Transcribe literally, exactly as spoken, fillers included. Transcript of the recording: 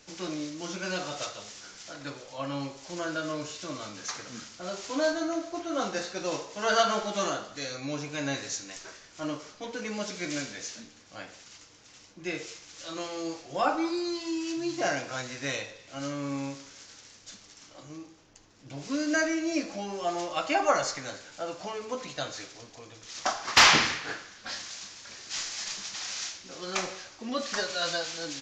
本当に申し訳なかったと。でもあのこの間の人なんですけど、うん、あのこの間のことなんですけど、この間のことなんて申し訳ないですね。あの本当に申し訳ないです。はい。で、あのお詫びみたいな感じで、あのあの僕なりにこうあの秋葉原好きなんです。あのこれ持ってきたんですよ。これこれで。あのこれ持ってきた。